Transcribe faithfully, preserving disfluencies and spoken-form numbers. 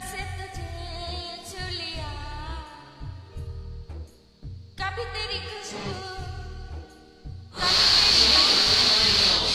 से तुझे छू लिया, कभी तेरी खुशबू